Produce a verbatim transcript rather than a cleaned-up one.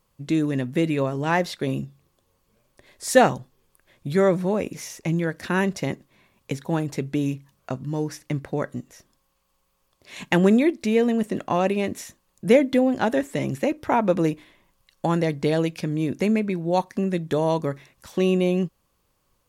do in a video or live stream. So your voice and your content is going to be of most importance. And when you're dealing with an audience, they're doing other things. They probably on their daily commute. They may be walking the dog or cleaning